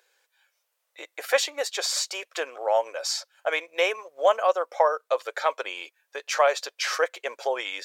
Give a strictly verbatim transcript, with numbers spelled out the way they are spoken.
Fishing is just steeped in wrongness. I mean, name one other part of the company that tries to trick employees